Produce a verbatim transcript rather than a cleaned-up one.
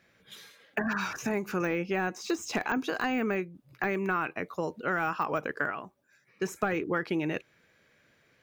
Oh, thankfully, yeah. It's just ter- I'm just I am a I am not a cold or a hot weather girl, despite working in it.